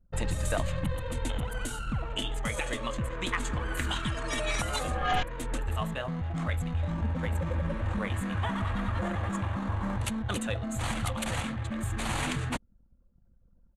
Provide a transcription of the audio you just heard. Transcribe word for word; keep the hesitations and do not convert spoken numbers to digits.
attention to self. E is for exaggerated emotions, theatrical. What does this all spell? Praise me. Praise me. Praise me. Praise me. Let me tell you what's on my engagements.